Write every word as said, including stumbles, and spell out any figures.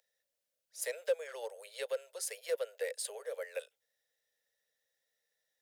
செந்தமிழோர் உய்யவன்பு செய்ய வந்த சோழவள்ளல்.